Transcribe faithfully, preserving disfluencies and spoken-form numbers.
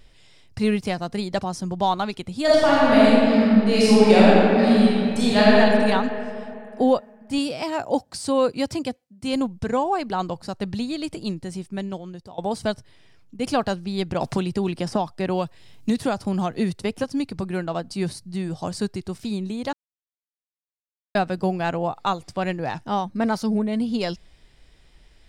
prioriterat att rida passen på banan, vilket är helt fint med mig. Det är så vi gör. Vi dealar det där lite grann. Och det är också, jag tänker att det är nog bra ibland också att det blir lite intensivt med någon av oss, för att det är klart att vi är bra på lite olika saker, och nu tror jag att hon har utvecklats mycket på grund av att just du har suttit och finlirat övergångar och allt vad det nu är. Ja, men alltså hon är en helt